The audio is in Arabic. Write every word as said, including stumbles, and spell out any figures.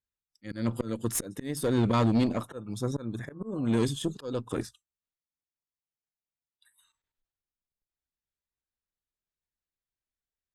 يعني انا كنت- لو كنت سالتني السؤال اللي بعده مين اكتر مسلسل بتحبه من يوسف شو، كنت هقول لك قيصر.